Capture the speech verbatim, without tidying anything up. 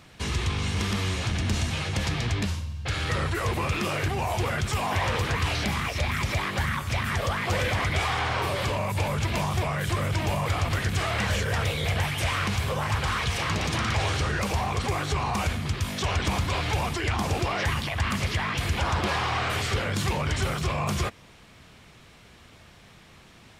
If you believe what we're told, we are now the bunch of pathways with the world having a taste. What am I telling you? Orgy of all expression, signs of the body of a way. Talking about the drink. This full existence.